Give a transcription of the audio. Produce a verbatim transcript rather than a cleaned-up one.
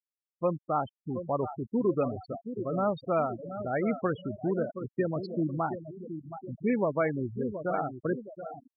fantástico para o futuro da nação. Governança da infraestrutura e temas climáticos. O clima vai nos deixar